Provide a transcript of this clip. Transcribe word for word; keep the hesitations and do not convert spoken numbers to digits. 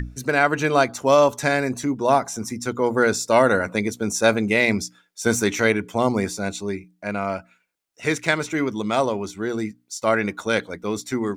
He's been averaging like twelve, ten, and two blocks since he took over as starter. I think it's been seven games since they traded Plumlee, essentially. And uh, his chemistry with LaMelo was really starting to click. Like those two were